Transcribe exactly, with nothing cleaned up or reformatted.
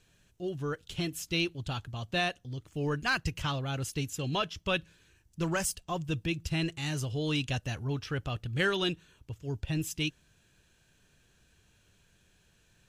over at Kent State. We'll talk about that. Look forward not to Colorado State so much, but the rest of the Big Ten as a whole. You got that road trip out to Maryland before Penn State.